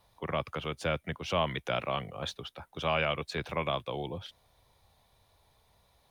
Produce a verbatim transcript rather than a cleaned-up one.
ratkaisu, että sä et niin kuin saa mitään rangaistusta, kun sä ajaudut siitä radalta ulos.